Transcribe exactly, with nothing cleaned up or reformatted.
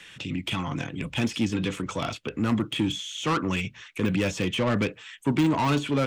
team. You count on that. You know, Penske's in a different class, but number two certainly going to be S H R. But if we're being honest with